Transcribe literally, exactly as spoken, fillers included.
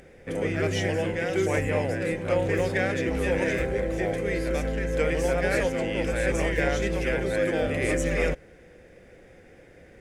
Détruis mon langage voyant, mon langage de bien-être, détruis ma présence, mon langage de sortir, ce langage de